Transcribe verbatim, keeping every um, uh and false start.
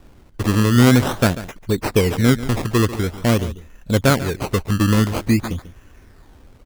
It is an enormous fact which there is no possibility of hiding, and about which there can be no disputing.